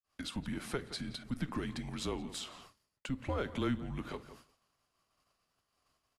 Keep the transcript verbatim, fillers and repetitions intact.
This will be affected with the grading results. To apply a global lookup,